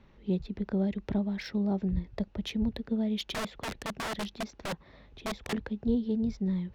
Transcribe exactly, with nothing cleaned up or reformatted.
Я тебе говорю про вашу Лавне. Так почему ты говоришь, через сколько дней Рождества? Через сколько дней, я не знаю.